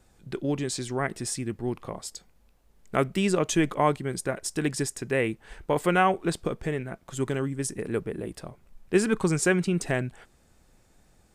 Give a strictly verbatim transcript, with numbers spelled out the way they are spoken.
the audience's right to see the broadcast. Now, these are two arguments that still exist today, but for now, let's put a pin in that because we're going to revisit it a little bit later. This is because in seventeen ten,